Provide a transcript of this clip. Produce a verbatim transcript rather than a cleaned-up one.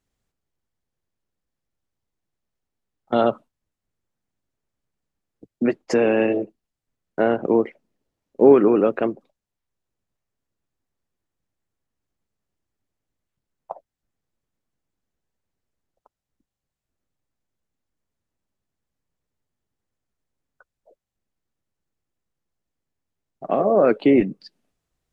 اه بت اه آه، قول قول قول اه كمل. اه اكيد.